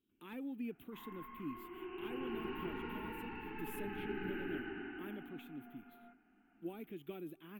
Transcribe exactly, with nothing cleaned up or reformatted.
I will be a person of peace. I will not cause gossip, dissension. No, no, no. I'm a person of peace. Why? Because God has asked